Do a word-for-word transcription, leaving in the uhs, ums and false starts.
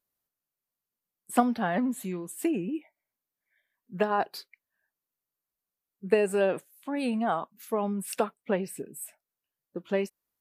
sometimes you'll see that there's a freeing up from stuck places. The place